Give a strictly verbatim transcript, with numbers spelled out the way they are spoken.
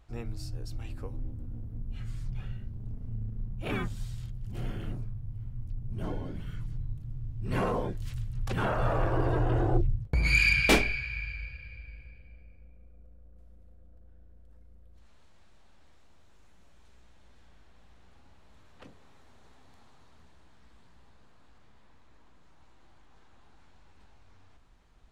Name's is Michael. No. No. No.